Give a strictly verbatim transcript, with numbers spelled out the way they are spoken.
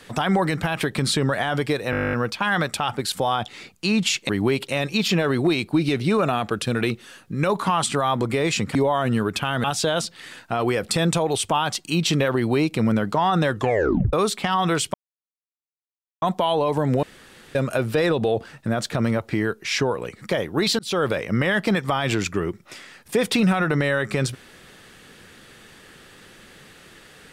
I'm Morgan Patrick, consumer advocate, and retirement topics fly each and every week. And each and every week, we give you an opportunity, no cost or obligation. You are in your retirement process. Uh, we have ten total spots each and every week. And when they're gone, they're gone. Those calendar spots, bump all over them. Them available, and that's coming up here shortly. Okay, recent survey, American Advisors Group, fifteen hundred Americans